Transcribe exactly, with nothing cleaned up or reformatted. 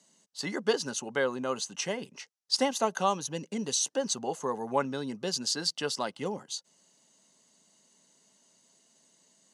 so your business will barely notice the change. Stamps dot com has been indispensable for over one million businesses just like yours.